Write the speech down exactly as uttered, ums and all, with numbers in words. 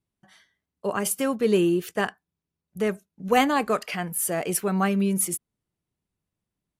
or I still believe that the when I got cancer is when my immune system